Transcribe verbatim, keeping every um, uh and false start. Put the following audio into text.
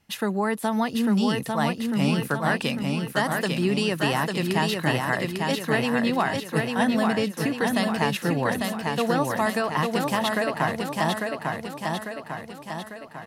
rewards on what you need, like paying for parking. Paying for That's parking. the beauty of the Active Cash credit card. It's ready when you are. It's ready when you are. Unlimited two percent cash rewards. The Wells Fargo Active Cash credit card. Active Cash credit card.